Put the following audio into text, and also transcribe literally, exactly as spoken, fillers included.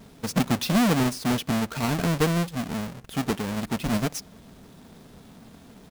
Das Nikotin, wenn man es zum Beispiel lokal anwendet, wie im Zuge der Nikotin-Witz,